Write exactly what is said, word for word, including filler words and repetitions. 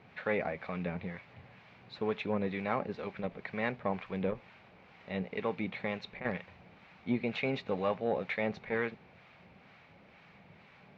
tray icon down here. So what you want to do now is open up a command prompt window, and it'll be transparent. You can change the level of transparent